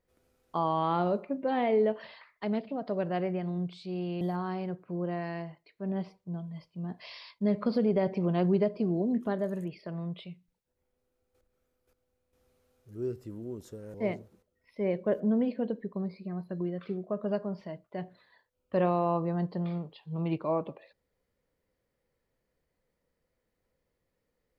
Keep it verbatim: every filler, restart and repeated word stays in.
Oh, che bello! Hai mai provato a guardare gli annunci online oppure tipo nel, non nel, Steam- nel coso di Idea T V, nella guida T V? Mi pare di aver visto annunci. Guida T V, cioè, cosa? Sì, sì, que- non mi ricordo più come si chiama sta guida T V, qualcosa con sette, però ovviamente non, cioè, non mi ricordo perché